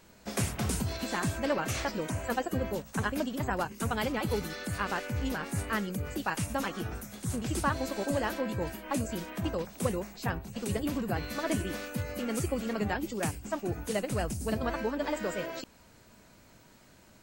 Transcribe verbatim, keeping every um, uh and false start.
Isa, dalawa, tatlo, sampal sa tulog ko. Ang aking magiging asawa, ang pangalan niya ay Cody. Apat, lima, anim, sipat, damay kids. Hindi sisipa ang puso ko kung wala ang Cody ko. Ayusin, pito, walo, siyam, ituwid ang iyong gulugan, mga daliri. Tingnan mo si Cody na maganda ang hitsura. Sampu, eleven, twelve, walang tumatakbo hanggang alas dose.